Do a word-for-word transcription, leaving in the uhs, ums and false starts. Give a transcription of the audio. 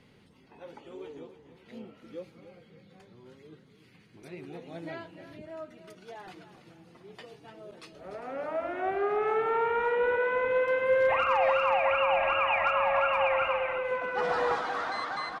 Makanya mo ko na.